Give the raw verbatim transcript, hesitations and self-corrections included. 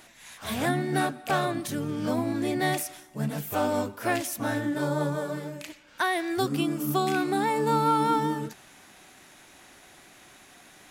I am not bound to loneliness when I follow Christ my Lord. I am looking for my Lord.